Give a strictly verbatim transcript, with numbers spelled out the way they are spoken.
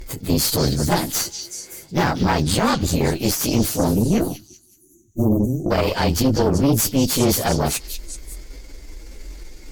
these sort of events. Now, my job here is to inform you. Way I do go read speeches, I watch